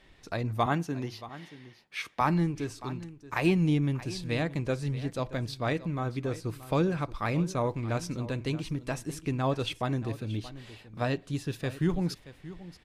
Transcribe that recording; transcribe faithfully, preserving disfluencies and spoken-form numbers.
Ein wahnsinnig, ein wahnsinnig spannendes, spannendes und einnehmendes Werk, in das ich mich jetzt auch beim zweiten Mal wieder so voll habe reinsaugen lassen. Und dann denke ich mir, das ist genau das Spannende für mich, weil diese Verführungs